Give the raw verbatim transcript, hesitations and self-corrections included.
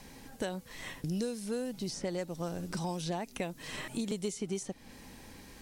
neveu du célèbre Grand Jacques. Il est décédé